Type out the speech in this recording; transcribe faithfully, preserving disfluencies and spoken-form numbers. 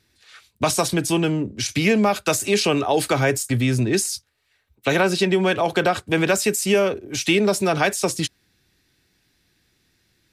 was das mit so einem Spiel macht, das eh schon aufgeheizt gewesen ist. Vielleicht hat er sich in dem Moment auch gedacht, wenn wir das jetzt hier stehen lassen, dann heizt das die